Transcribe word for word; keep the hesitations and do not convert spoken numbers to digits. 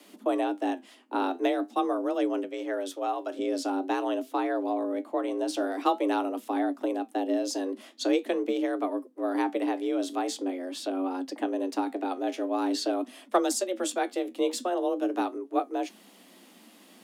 point out that uh, Mayor Plummer really wanted to be here as well, but he is uh, battling a fire while we're recording this, or helping out on a fire cleanup, that is, and so he couldn't be here, but we're, we're happy to have you as vice mayor, so uh, to come in and talk about Measure Y. So from a city perspective, can you explain a little bit about what Measure